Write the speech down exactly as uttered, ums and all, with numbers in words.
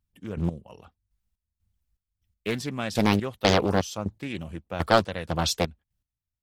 yön muualla. Ensimmäisenä johtajaurossaan Tiino hyppää kaltereita vasten,